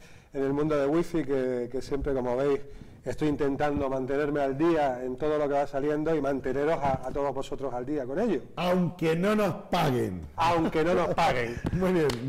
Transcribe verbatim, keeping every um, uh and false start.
en el mundo de Wi-Fi, que, que siempre, como veis, estoy intentando mantenerme al día en todo lo que va saliendo y manteneros a, a todos vosotros al día con ello. Aunque no nos paguen. Aunque no nos paguen. Muy bien.